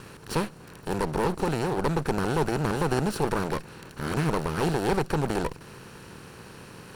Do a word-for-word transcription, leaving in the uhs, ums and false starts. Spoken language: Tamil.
சே, இந்த ப்ரோக்கோலியை உடம்புக்கு நல்லது நல்லதுன்னு சொல்றாங்க, ஆனா அதை வாயிலேயே வைக்க முடியல.